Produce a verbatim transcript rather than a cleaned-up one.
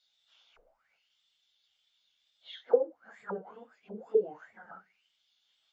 Что в самом интересного?